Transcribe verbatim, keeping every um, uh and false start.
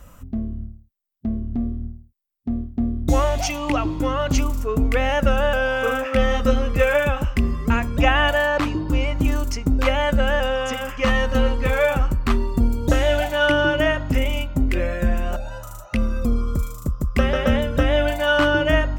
Want you, I want you forever, forever, girl. I gotta be with you together, together, girl. Wearing all that pink, girl. Wearing all that